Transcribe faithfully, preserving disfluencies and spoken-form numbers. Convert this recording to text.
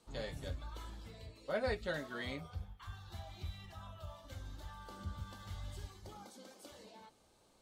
Okay, good. Why did I turn green?